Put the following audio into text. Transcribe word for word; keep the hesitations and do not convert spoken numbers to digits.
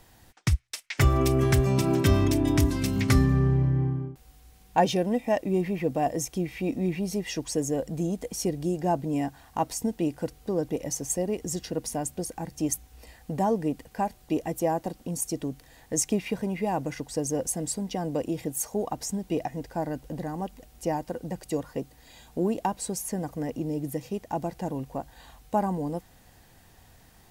Ажьарныҳәа ҩажәижәаба зқьишәи ҩажәизеиԥш шықәсазы диит Сергей Габниа, Аԥснытәи Қырҭтәылатәи СССР зыҽрыԥсазтәыз артист. Далгеит Қарҭтәи атеатртә институт. Зқьишәи хынҩажәаба шықәсазы Самсон Ҷанба ихьыӡ зху Аԥснытәи аҳәынҭқарратә драматә театр дактиорхеит. Уи аԥсуа сценаҟны инаигӡахьеит абарҭ арольқәа. Парамонов,